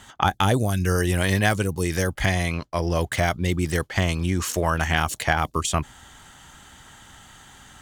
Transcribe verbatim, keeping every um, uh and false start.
I, I wonder, you know, inevitably they're paying a low cap. Maybe they're paying you four and a half cap or something.